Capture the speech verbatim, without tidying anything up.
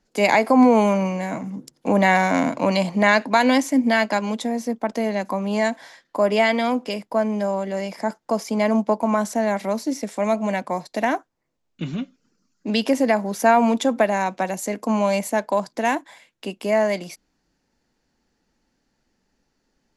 Que hay como un, una, un snack, va, no es snack, a- muchas veces parte de la comida coreano, que es cuando lo dejas cocinar un poco más al arroz y se forma como una costra. Ujú. Vi que se las usaba mucho para, para hacer como esa costra que queda deliciosa.